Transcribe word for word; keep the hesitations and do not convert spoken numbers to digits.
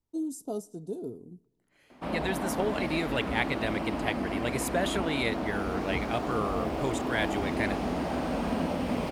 are you supposed to do? Yeah, there's this whole idea of like academic integrity, like especially at your like upper postgraduate kind of